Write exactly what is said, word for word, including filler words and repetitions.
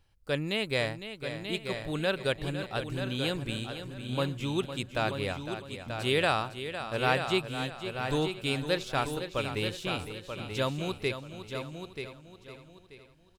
कन्नै गै इक पुनर्गठन अधिनियम बी मंजूर कीता गेआ, जेह्‌ड़ा राज्य गी दो केंद्र शासत प्रदेशें जम्मू ते